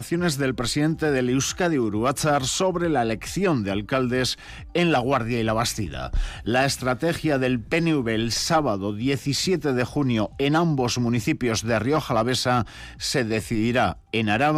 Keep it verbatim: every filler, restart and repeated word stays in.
Del presidente del Euskadi Uruatzar sobre la elección de alcaldes en La Guardia y La Bastida. La estrategia del P N V el sábado diecisiete de junio en ambos municipios de Rioja Alavesa se decidirá en Araba